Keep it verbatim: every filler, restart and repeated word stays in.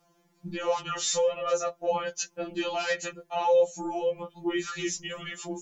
The other son was a poet and delighted all of Rome with his beautiful